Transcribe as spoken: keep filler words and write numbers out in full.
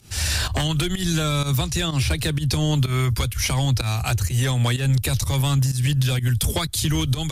En deux mille vingt et un, chaque habitant de Poitou-Charentes a, a trié en moyenne quatre-vingt-dix-huit virgule trois kilos d'emballage.